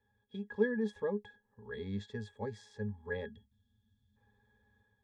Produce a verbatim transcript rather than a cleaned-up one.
He cleared his throat, raised his voice, and read.